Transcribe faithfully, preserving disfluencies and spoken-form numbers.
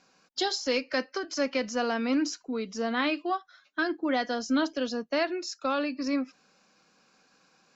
Jo sé que tots aquests elements cuits en aigua han curat els nostres eterns còlics infantils.